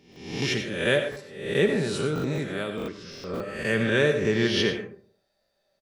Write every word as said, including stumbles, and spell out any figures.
Bu şekilde Emre'nin soyadını veya Emre Demirci.